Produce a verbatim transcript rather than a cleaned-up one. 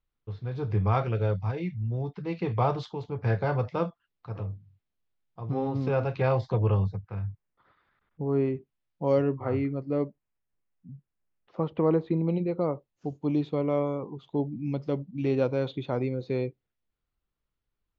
उसने जो दिमाग लगाया भाई, मूतने के बाद उसको उसमें फेंका है, मतलब खत्म। अब वो उससे हम्म। ज्यादा क्या उसका बुरा हो सकता है। वही। और भाई हाँ। मतलब फर्स्ट वाले सीन में नहीं देखा, वो पुलिस वाला उसको मतलब ले जाता है उसकी शादी में से,